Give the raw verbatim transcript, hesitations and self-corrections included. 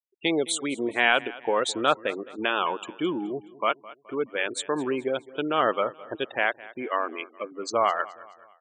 The King of Sweden had, of course, nothing now to do but to advance from Riga to Narva and attack the army of the Tsar.